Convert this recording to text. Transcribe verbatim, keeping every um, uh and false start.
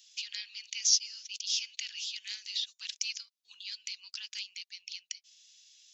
Adicionalmente ha sido dirigente regional de su partido Unión Demócrata Independiente.